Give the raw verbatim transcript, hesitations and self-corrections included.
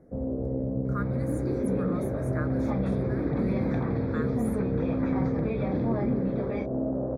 Communist states were also established in Cuba, Vietnam, Laos.